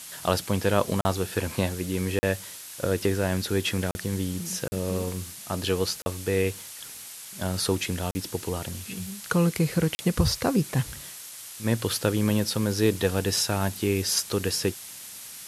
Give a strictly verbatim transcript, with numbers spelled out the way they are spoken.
alespoň teda u nás ve firmě vidím, že těch zájemců je čím dál tím víc a dřevostavby jsou čím dál víc populárnější. Kolik jich ročně postavíte? My postavíme něco mezi devadesát a sto deset.